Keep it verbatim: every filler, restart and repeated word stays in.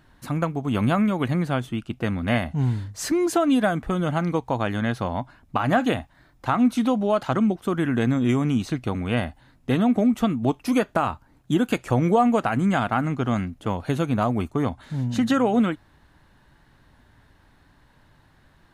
상당 부분 영향력을 행사할 수 있기 때문에 음. 승선이라는 표현을 한 것과 관련해서 만약에 당 지도부와 다른 목소리를 내는 의원이 있을 경우에 내년 공천 못 주겠다 이렇게 경고한 것 아니냐라는 그런 저 해석이 나오고 있고요. 음. 실제로 오늘